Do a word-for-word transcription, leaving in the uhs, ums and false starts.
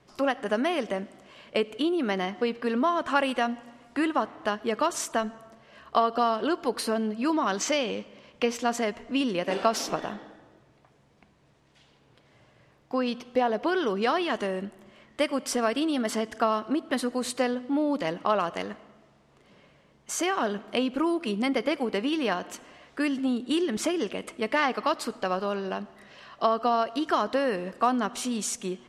Tuletada meelde, et inimene võib küll maad harida, külvata ja kasta, aga lõpuks on Jumal see, kes laseb viljadel kasvada. Kuid peale põllu- ja aiatöö tegutsevad inimesed ka mitmesugustel muudel aladel. Seal ei pruugi nende tegude viljad küll nii ilmselged ja käega katsutavad olla, aga iga töö kannab siiski